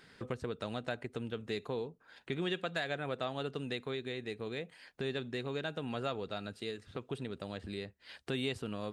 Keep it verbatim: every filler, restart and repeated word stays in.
ऊपर से बताऊंगा ताकि तुम जब देखो, क्योंकि मुझे पता है अगर मैं बताऊंगा तो तुम देखो ही गए देखोगे, तो ये जब देखोगे ना तो मजा बहुत आना चाहिए, सब कुछ नहीं बताऊंगा इसलिए। तो ये सुनो।